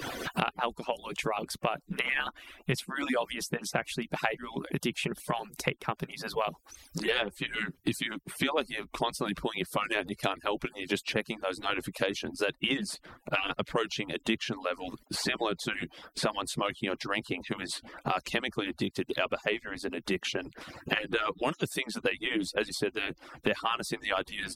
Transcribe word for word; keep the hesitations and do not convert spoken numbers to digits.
uh, alcohol or drugs. But now it's really obvious that it's actually behavioural addiction from tech companies as well. Yeah, if you if you feel like you're constantly pulling your phone out and you can't help it and you're just checking those notifications, that is uh, approaching addiction level, similar to someone smoking or drinking who is uh, chemically addicted. Our behaviour is an addiction. And uh, one of the things that they use, as you said, they're, they're harnessing the ideas